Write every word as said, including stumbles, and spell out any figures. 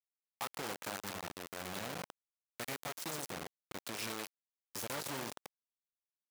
ako lokálne hľadovanie pre pacientov, pretože zrazu